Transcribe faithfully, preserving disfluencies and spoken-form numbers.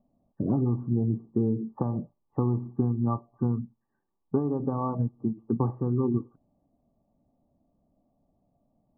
Helal olsun yani işte sen çalıştın, yaptın. Böyle devam ettin. İşte başarılı olursun.